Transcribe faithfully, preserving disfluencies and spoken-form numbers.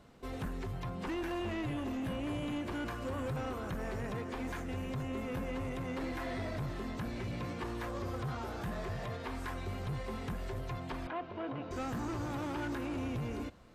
अपनी कहानी